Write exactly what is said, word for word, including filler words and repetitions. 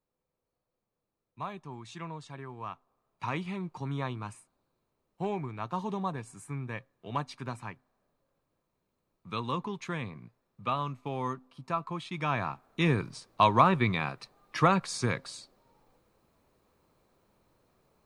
前と後ろの車両は大変混み合います。ホーム中ほどまで進んでお待ちください。The local train bound for Kitakoshigaya is arriving at track six.